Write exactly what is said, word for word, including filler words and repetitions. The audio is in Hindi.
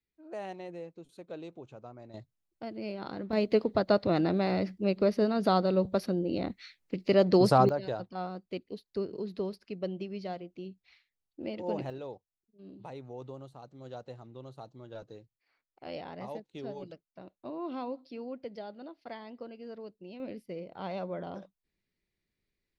रहने दे, तुझसे कल ही पूछा था मैंने। अरे यार भाई, तेरे को पता तो है ना, मैं मेरे को ऐसे ना ज्यादा लोग पसंद नहीं है। फिर तेरा दोस्त भी ज्यादा जा रहा क्या? था, ते, उस दो, उस दोस्त की बंदी भी जा रही थी। मेरे को ओ नहीं हेलो। हम्म, भाई वो दोनों साथ में हो जाते, हम दोनों साथ में हो जाते। अरे यार ऐसे हाउ अच्छा नहीं क्यूट। लगता। ओ हाउ क्यूट, ज्यादा ना फ्रैंक होने की जरूरत नहीं है मेरे से, आया बड़ा।